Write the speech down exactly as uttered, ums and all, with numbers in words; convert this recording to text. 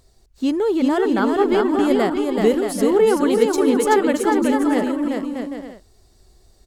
இன்னும் என்னால நம்பவே முடியல. வெறும் சூரிய ஒளி வச்சு மின்சாரம் எடுக்க முடியுங்க.